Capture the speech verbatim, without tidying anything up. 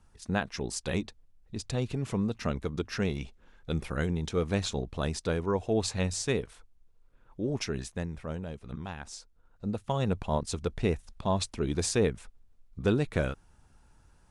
Its natural state is taken from the trunk of the tree and thrown into a vessel placed over a horsehair sieve. Water is then thrown over the mass, and the finer parts of the pith pass through the sieve. The liquor